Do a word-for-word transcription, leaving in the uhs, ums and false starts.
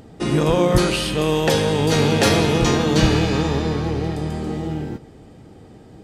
your soul.